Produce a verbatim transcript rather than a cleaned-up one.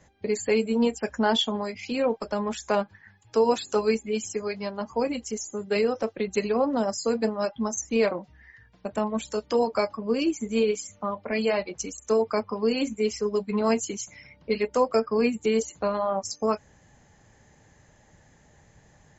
присоединиться к нашему эфиру, потому что то, что вы здесь сегодня находитесь, создает определенную особенную атмосферу. Потому что то, как вы здесь а, проявитесь, то, как вы здесь улыбнетесь, или то, как вы здесь а, всплакнете,